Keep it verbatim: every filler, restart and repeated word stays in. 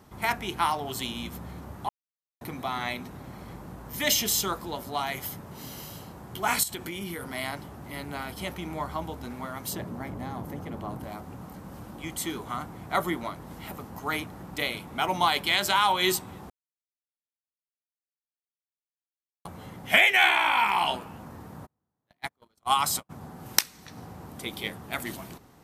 Happy Hallows Eve, all combined, vicious circle of life. Blessed to be here, man, and I uh, can't be more humbled than where I'm sitting right now thinking about that. You too, huh? Everyone, have a great day. Metal Mike, as always. Hey now! The echo is awesome. Take care, everyone.